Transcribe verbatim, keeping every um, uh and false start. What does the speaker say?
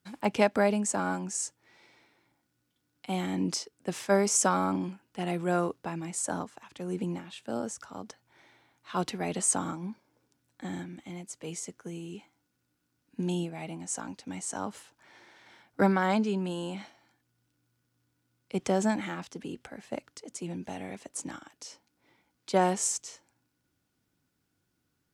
I kept writing songs. And the first song that I wrote by myself after leaving Nashville is called How to Write a Song. Um, and it's basically me writing a song to myself, reminding me it doesn't have to be perfect. It's even better if it's not. Just